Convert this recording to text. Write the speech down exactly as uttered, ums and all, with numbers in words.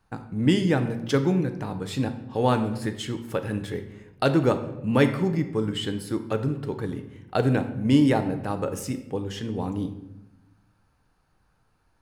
ꯃꯤ ꯌꯥꯝꯅ ꯆꯒꯨꯡꯅ ꯇꯥꯕꯁꯤꯅ ꯍꯋꯥ ꯅꯨꯡꯁꯤꯠꯁꯨ ꯐꯠꯍꯟꯗ꯭ꯔꯦ ꯑꯗꯨꯒ ꯃꯩꯈꯨꯒꯤ ꯄꯣꯂꯨꯁꯟꯁꯨ ꯑꯗꯨꯝ ꯊꯣꯛꯍꯜꯂꯤ ꯑꯗꯨꯅ ꯃꯤ ꯌꯥꯝꯅ ꯇꯥꯕ ꯑꯁꯤ ꯄꯣꯂꯨꯁꯟ ꯋꯥꯡꯉꯤ꯫